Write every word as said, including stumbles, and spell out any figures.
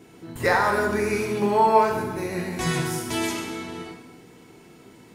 Gotta be more than this.